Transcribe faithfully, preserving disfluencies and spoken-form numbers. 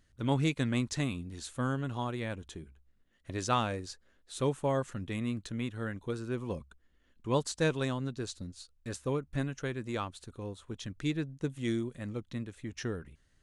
The Mohican maintained his firm and haughty attitude, and his eyes, so far from deigning to meet her inquisitive look, dwelt steadily on the distance, as though it penetrated the obstacles which impeded the view and looked into futurity.